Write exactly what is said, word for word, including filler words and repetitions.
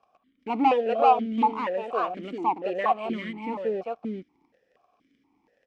รับรองรับรองน้องอ่านหนังสือสำหรับสอบปีหน้าแน่นอนก็คือ